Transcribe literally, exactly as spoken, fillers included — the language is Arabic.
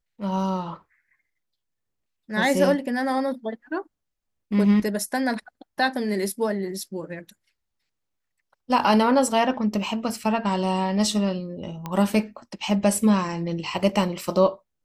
اه. انا عايزه فظيع. اقولك ان انا وانا صغيره كنت مهم. بستنى الحلقه بتاعته من الاسبوع للاسبوع يعني. لا، انا وانا صغيره كنت بحب اتفرج على ناشونال جرافيك، كنت بحب اسمع عن الحاجات عن الفضاء.